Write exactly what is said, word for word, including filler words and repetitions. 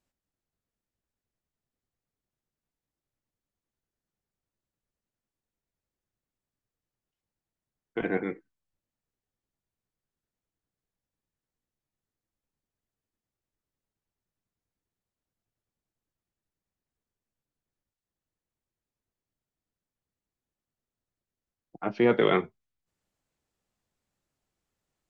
Pero, ah, fíjate, bueno,